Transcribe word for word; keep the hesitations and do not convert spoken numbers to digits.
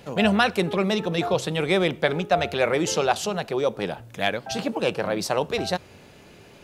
Menos mal que entró el médico y me dijo, señor Goebbels, permítame que le reviso la zona que voy a operar. Claro. Yo dije, ¿por qué hay que revisar? Opere ya.